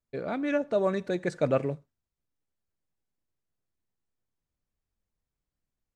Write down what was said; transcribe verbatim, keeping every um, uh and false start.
Eh, ah, mira, está bonito, hay que escalarlo.